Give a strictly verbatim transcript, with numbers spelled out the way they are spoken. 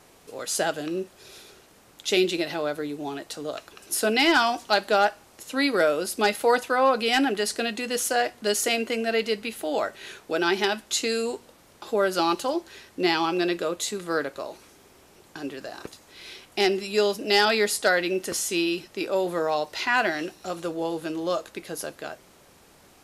or seven, changing it however you want it to look. So now I've got three rows. My fourth row, again, I'm just going to do this, uh, the same thing that I did before. When I have two horizontal, now I'm going to go to vertical under that. And you'll now you're starting to see the overall pattern of the woven look because I've got